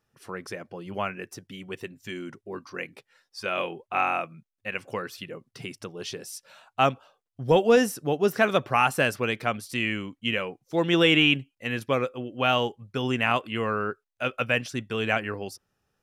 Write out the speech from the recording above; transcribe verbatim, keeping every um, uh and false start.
for example, you wanted it to be within food or drink. So, um, and of course, you know, taste delicious. Um, what was what was kind of the process when it comes to, you know, formulating and as well, well building out your uh, eventually building out your whole